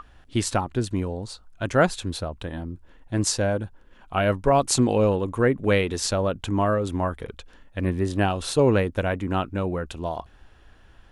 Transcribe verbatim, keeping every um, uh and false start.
He stopped his mules, addressed himself to him, and said, "I have brought some oil a great way to sell at tomorrow's market, and it is now so late that I do not know where to lodge."